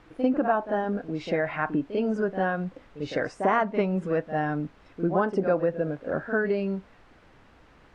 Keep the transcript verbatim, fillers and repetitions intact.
think about them. We share happy things with them. We share sad things with them. We want to go with them if they're hurting.